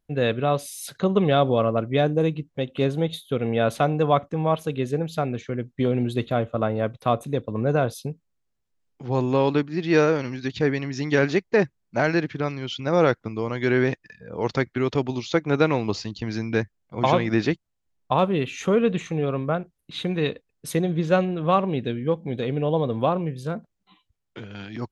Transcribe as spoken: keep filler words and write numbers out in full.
de biraz sıkıldım ya bu aralar. Bir yerlere gitmek, gezmek istiyorum ya. Sen de vaktin varsa gezelim sen de şöyle bir önümüzdeki ay falan ya. Bir tatil yapalım. Ne dersin? Vallahi olabilir ya. Önümüzdeki ay benim izin gelecek de. Nereleri planlıyorsun? Ne var aklında? Ona göre bir e, ortak bir rota bulursak neden olmasın, ikimizin de hoşuna Abi, gidecek. abi şöyle düşünüyorum ben. Şimdi senin vizen var mıydı, yok muydu? Emin olamadım. Var mı vizen? Ee, Yok,